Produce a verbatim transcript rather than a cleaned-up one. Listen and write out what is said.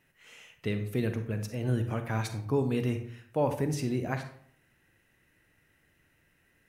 Dem finder du blandt andet i podcasten Gå med det, hvor Fancy Elite